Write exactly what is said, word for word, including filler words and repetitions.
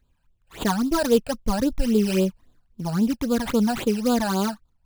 சாம்பார் வைக்க பருப்பு இல்லையே, வாங்கிட்டு வர சொன்னா செய்வாரா?